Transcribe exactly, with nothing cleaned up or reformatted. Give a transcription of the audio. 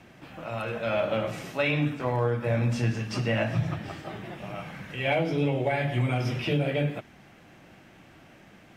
Uh, uh, uh, flamethrower them to, to death. Uh, yeah, I was a little wacky when I was a kid. I got